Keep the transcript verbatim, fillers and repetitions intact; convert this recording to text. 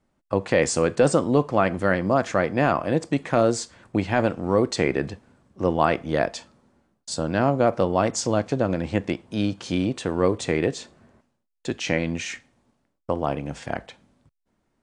Okay, so it doesn't look like very much right now, and it's because we haven't rotated the light yet. So now I've got the light selected. I'm going to hit the E key to rotate it to change the lighting effect.